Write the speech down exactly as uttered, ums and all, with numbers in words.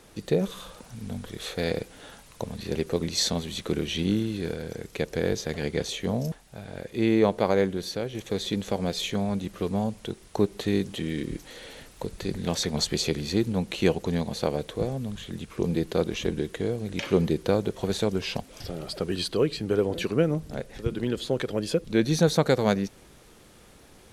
Donc j'ai fait, comme on disait à l'époque, licence musicologie, euh, CAPES, agrégation. Euh, et en parallèle de ça, j'ai fait aussi une formation diplômante côté du côté de l'enseignement spécialisé, donc qui est reconnu au conservatoire. Donc j'ai le diplôme d'état de chef de chœur et le diplôme d'état de professeur de chant. C'est un, c'est un bel historique, c'est une belle aventure humaine. Hein. Ouais. Ça date de dix-neuf cent quatre-vingt-dix-sept. De dix-neuf cent quatre-vingt-dix.